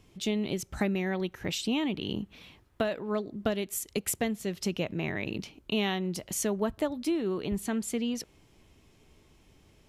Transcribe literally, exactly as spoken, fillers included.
religion is primarily Christianity, but re- but it's expensive to get married. And so what they'll do in some cities,